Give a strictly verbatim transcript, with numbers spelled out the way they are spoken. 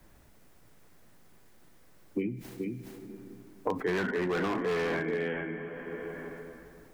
Sí, sí. Ok, ok, bueno, eh,